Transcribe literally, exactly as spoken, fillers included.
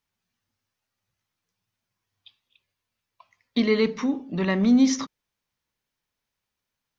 Il est l'époux de la ministre